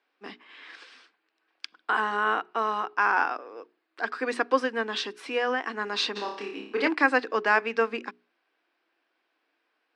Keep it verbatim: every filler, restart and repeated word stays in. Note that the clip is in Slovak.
A, a, a ako keby sa pozrieť na naše ciele a na naše motívy. Budem kázať o Dávidovi a